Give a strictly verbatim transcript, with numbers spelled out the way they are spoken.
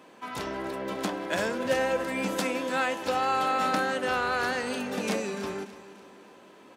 And everything I thought